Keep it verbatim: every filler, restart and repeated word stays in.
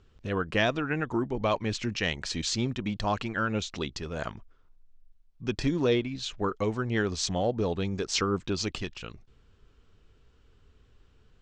They were gathered in a group about Mister Jenks, who seemed to be talking earnestly to them. The two ladies were over near the small building that served as a kitchen.